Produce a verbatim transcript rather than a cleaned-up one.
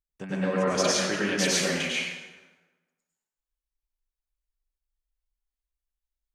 the northwest frequency range.